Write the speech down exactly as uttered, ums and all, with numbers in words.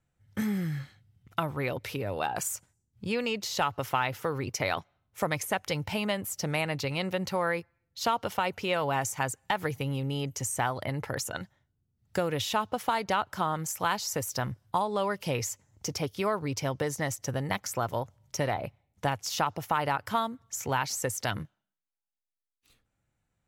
A real P O S. You need Shopify for retail. From accepting payments to managing inventory, Shopify P O S has everything you need to sell in person. Go to shopify.com slash system, all lowercase, to take your retail business to the next level today. That's shopify.com slash system.